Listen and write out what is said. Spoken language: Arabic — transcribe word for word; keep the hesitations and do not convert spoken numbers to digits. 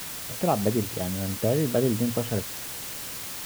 بتلعب بدل يعني، انت البدل دي انتشرت